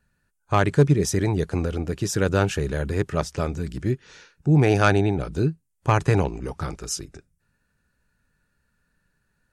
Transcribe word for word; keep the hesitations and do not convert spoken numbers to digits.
Harika bir eserin yakınlarındaki sıradan şeylerde hep rastlandığı gibi bu meyhanenin adı Parthenon lokantasıydı.